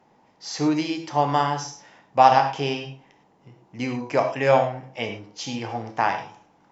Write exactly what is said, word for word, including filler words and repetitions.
Sudhir Thomas Vadaketh Liew Geok Leong and Chee Hong Tat